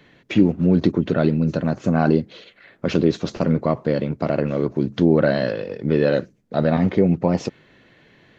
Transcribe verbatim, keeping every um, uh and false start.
più multiculturali, internazionali, ho scelto di spostarmi qua per imparare nuove culture, vedere, avere anche un po' essere